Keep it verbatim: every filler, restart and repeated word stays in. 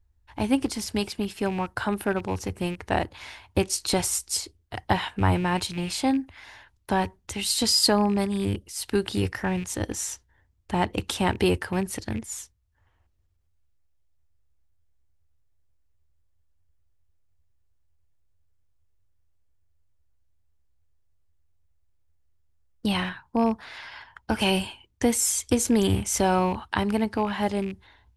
I think it just makes me feel more comfortable to think that it's just uh, my imagination, but there's just so many spooky occurrences that it can't be a coincidence. Yeah, well, okay, this is me, so I'm gonna go ahead and